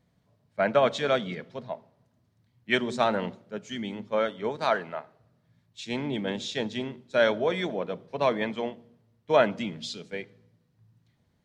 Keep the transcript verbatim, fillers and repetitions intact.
反倒结了野葡萄。耶路撒冷的居民和犹大人哪，请你们现今在我与我的葡萄园中断定是非。